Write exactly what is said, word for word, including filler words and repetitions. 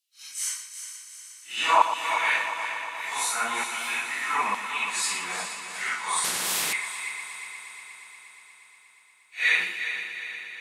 Ja, kostar niohundratrettio kronor inklusive frukost.